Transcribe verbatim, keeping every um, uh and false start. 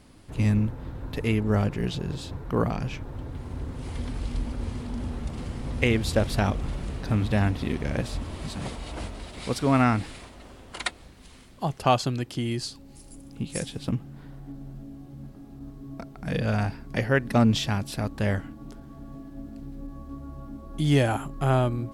in to Abe Rogers' garage. Abe steps out, comes down to you guys. He's like, what's going on? I'll toss him the keys. He catches them. I, uh, I heard gunshots out there. Yeah, um,